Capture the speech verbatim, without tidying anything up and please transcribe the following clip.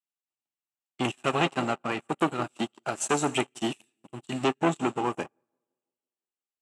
Il fabrique un appareil photographique à seize objectifs dont il dépose le brevet.